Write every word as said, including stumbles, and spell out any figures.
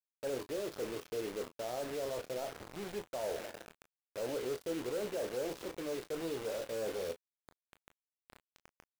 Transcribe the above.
presença dos universitários ela será digital. Então, esse é um grande avanço que nós estamos é, é,